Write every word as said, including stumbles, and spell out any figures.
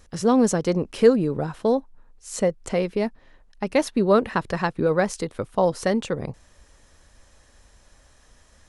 "As long as I didn't kill you, Raffle," said Tavia, "I guess we won't have to have you arrested for false entering."